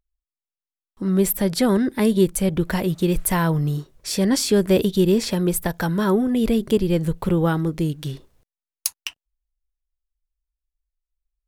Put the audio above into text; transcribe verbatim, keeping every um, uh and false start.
Mister John aigĩte nduka igĩrĩ taũni. Ciana ciothe igĩrĩ cia Mister Kamau nĩ iraingĩrire thukuru wa mũthingi.